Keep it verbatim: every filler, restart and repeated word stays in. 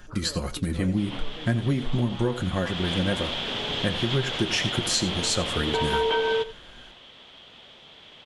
These thoughts made him weep, and weep more broken-heartedly than ever, and he wished that she could see his sufferings now.